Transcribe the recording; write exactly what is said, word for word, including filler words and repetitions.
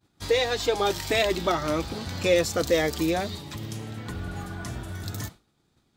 Terra chamada terra de barranco, que é esta terra aqui, ó.